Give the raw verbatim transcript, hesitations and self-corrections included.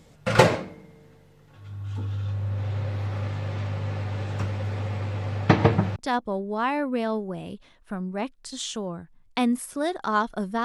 Up a wire railway from wreck to shore and slid off a